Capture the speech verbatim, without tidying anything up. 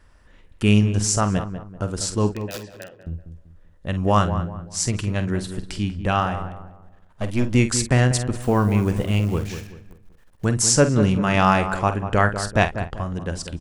gained the summit of a sloping mountain, and one, sinking under his fatigue, died. I viewed the expanse before me with anguish, when suddenly my eye caught a dark speck upon the dusky